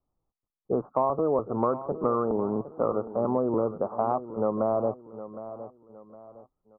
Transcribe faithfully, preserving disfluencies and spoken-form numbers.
His father was a merchant marine, so the family lived a half nomadic